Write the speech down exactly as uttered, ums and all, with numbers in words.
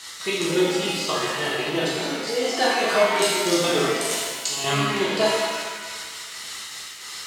feeling motif started happening. You know, is that a combination of both? Um,